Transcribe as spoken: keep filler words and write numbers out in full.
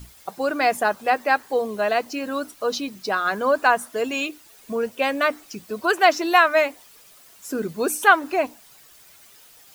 कापूर मॅसांतल्या त्या पोंगलाची रूच अशी जानोत आसतली म्हूण केन्ना चिंतूंकच नाशिल्लें हावें. सुरबूस सामकें.